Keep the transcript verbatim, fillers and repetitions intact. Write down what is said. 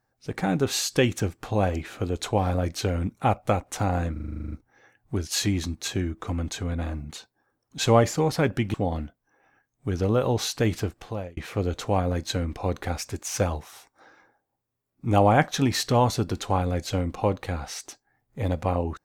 the kind of state of play for the Twilight Zone at that time, with season two coming to an end. So I thought I'd begin one with a little state of play for the Twilight Zone podcast itself. Now, I actually started the Twilight Zone podcast in about